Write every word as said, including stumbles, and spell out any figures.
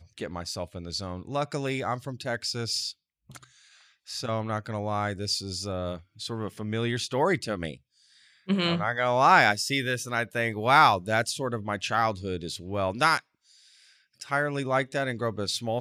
get myself in the zone. Luckily, I'm from Texas, so I'm not going to lie. This is uh, sort of a familiar story to me. Mm-hmm. I'm not going to lie. I see this and I think, wow, that's sort of my childhood as well. Not entirely like that and grew up in a small